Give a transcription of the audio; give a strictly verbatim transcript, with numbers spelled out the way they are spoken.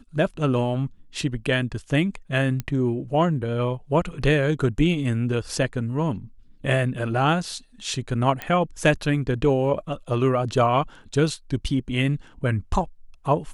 Left alone, she began to think and to wonder what there could be in the second room. And at last, she could not help setting the door a, a little ajar just to peep in when pop! Out